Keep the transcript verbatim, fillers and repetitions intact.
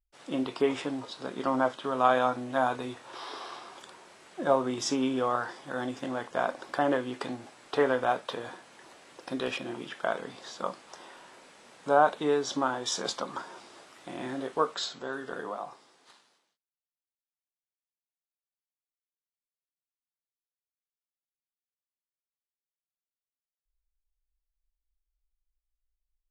indication so that you don't have to rely on uh, the L V C or, or anything like that. Kind of you can tailor that to the condition of each battery. So that is my system, and it works very, very well.